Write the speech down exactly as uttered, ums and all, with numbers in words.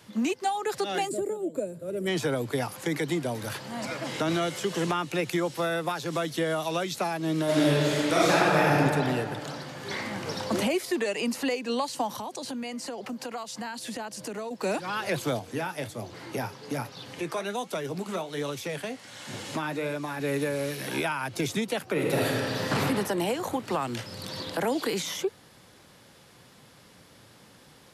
Niet nodig dat nee, mensen dat, roken? Dat de mensen roken, ja. Vind ik het niet nodig. Nee. Dan uh, zoeken ze maar een plekje op uh, waar ze een beetje alleen staan. En uh, dat moeten we niet hebben. Want heeft u er in het verleden last van gehad als er mensen op een terras naast u zaten te roken? Ja, echt wel. Ja, echt wel. Ja, ja. Ik kan er wel tegen, moet ik wel eerlijk zeggen. Maar, de, maar de, de, ja, het is niet echt prettig. Ik vind het een heel goed plan. Roken is super.